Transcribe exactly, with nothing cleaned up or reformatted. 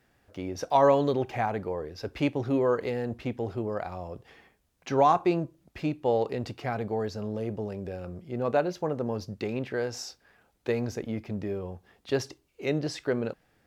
our own little categories of people who are in, people who are out. Dropping people into categories and labeling them, you know, that is one of the most dangerous things that you can do. Just indiscriminate.